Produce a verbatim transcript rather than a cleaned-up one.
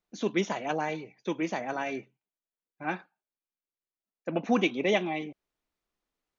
สุดวิสัยอะไร สุดวิสัยอะไร ฮะ จะมาพูดอย่างงี้ได้ยังไง?